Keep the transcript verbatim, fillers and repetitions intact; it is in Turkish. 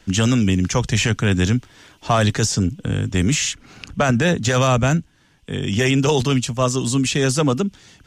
Canım benim, çok teşekkür ederim, harikasın e, demiş. Ben de cevaben e, yayında olduğum için fazla uzun bir şey yazamadım.